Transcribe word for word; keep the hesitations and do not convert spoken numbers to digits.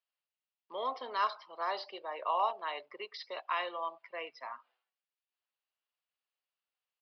Moarntenacht reizgje wy ôf nei it Gryskse eilân Kreta.